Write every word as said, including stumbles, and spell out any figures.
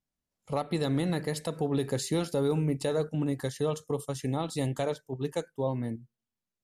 Ràpidament aquesta publicació esdevé un mitjà de comunicació dels professionals i encara es publica actualment.